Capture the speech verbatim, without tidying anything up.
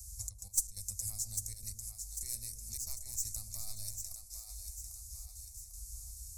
sähköpostia, että tehdään sellainen pieni, pieni lisäkurssi tämän päälle, että